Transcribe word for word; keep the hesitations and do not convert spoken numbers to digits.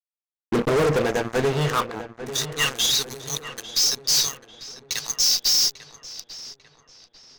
La parole est à Madame Valérie Rabault, ingénieure de génie en sept cent quarante-six.